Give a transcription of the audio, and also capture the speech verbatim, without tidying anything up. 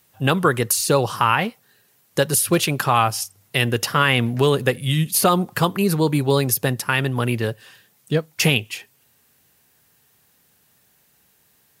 number gets so high that the switching cost and the time will that you some companies will be willing to spend time and money to yep. change.